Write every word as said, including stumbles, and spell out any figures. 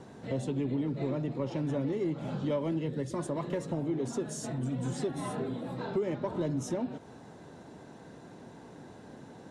euh, se dérouler au courant des prochaines années et il y aura une réflexion à savoir qu'est-ce qu'on veut le site, du, du site, peu importe la mission.